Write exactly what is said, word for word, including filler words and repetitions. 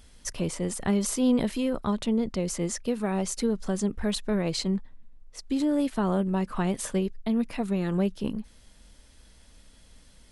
cases, I have seen a few alternate doses give rise to a pleasant perspiration, speedily followed by quiet sleep and recovery on waking.